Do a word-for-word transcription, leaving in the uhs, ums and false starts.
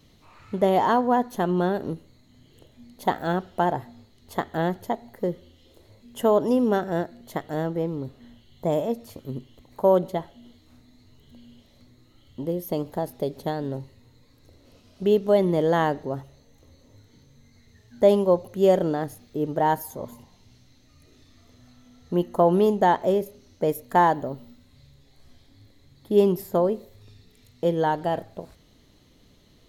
De agua chamán, cha'a para, cha'a chakü, choni ma'a cha'a bemü, tech, colla. Dice en castellano, vivo en el agua, tengo piernas y brazos, mi comida es pescado. ¿Quién soy? El lagarto.